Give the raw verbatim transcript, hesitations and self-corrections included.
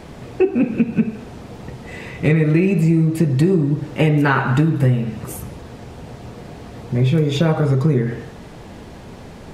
And it leads you to do and not do things. Make sure your chakras are clear.